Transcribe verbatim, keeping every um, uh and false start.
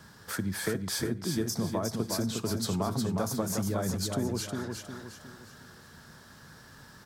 für die F E D jetzt noch weitere Zinsschritte zu machen, denn das, was sie ja historisch